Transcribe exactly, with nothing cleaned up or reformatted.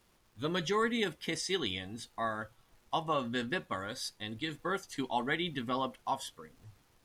The majority of caecilians are ovoviviparous and give birth to already developed offspring.